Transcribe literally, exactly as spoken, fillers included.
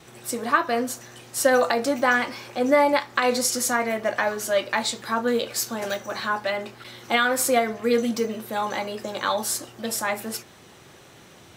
see what happens. So I did that, and then I just decided that I was like, I should probably explain like what happened. And honestly, I really didn't film anything else besides this.